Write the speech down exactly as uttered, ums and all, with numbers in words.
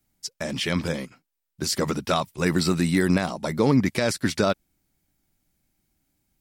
and champagne. Discover the top flavors of the year now by going to Caskers dot com.